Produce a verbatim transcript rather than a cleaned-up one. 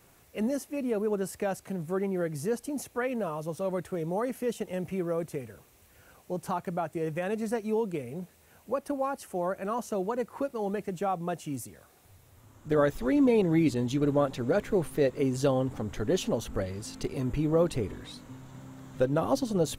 In this video, we will discuss converting your existing spray nozzles over to a more efficient M P rotator. We'll talk about the advantages that you will gain, what to watch for, and also what equipment will make the job much easier. There are three main reasons you would want to retrofit a zone from traditional sprays to M P rotators. The nozzles on the